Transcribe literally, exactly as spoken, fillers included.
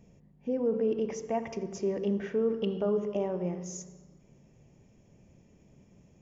He will be expected to improve in both areas.